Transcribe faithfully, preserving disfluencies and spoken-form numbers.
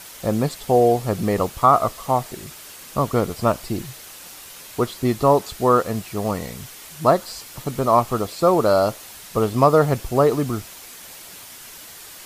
and Miss Toll had made a pot of coffee. Oh good, it's not tea. Which the adults were enjoying. Lex had been offered a soda, but his mother had politely re-